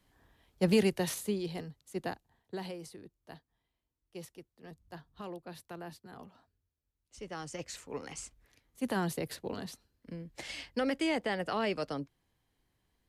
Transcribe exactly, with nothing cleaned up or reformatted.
ja viritä siihen sitä läheisyyttä, keskittynyttä, halukasta läsnäoloa. Sitä on sexfulness. Sitä on sexfulness. Mm. No me tiedetään, että aivot on